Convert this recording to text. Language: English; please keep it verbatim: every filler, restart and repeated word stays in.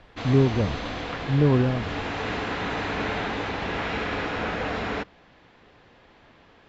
No God, no love.